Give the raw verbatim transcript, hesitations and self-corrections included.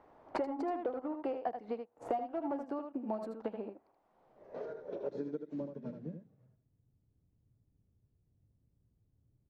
चंचल डोहरू के अतिरिक्त सैकड़ों मजदूर मौजूद रहे। राजेंद्र कुमार के बारे में